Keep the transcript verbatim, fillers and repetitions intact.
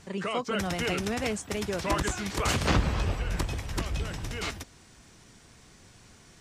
Rifó con noventa y nueve estrellotas.